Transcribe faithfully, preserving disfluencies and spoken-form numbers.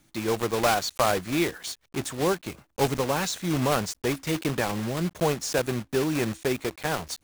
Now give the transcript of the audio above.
over the last five years. It's working. Over the last few months, they've taken down one point seven billion fake accounts